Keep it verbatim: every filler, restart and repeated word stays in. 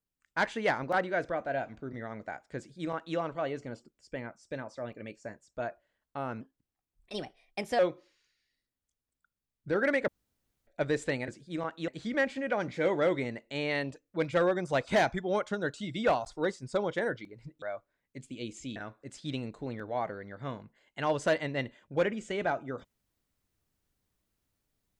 Actually, yeah, I'm glad you guys brought that up and proved me wrong with that, because Elon Elon probably is going to spin out spin out Starlink, and it makes sense. But um, anyway, and so they're going to make a of this thing, and Elon, Elon he mentioned it on Joe Rogan, and when Joe Rogan's like, yeah, people won't turn their T V off, we're wasting so much energy, and bro, it's the A C, you know, it's heating and cooling your water in your home, and all of a sudden, and then what did he say about your